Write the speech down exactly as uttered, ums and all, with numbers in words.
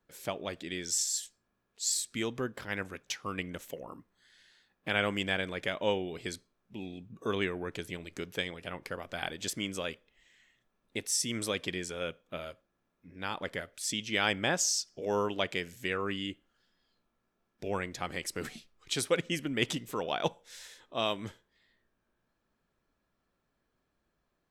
felt like it is Spielberg kind of returning to form. And I don't mean that in like a, oh, his earlier work is the only good thing. Like, I don't care about that. It just means like, it seems like it is a, a not like a C G I mess or like a very boring Tom Hanks movie, which is what he's been making for a while. Um,